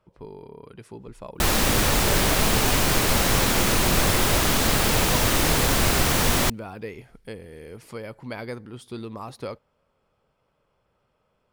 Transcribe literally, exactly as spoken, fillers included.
på det fodboldfaglige. Hver dag, øh, for jeg kunne mærke, at der blev stillet meget større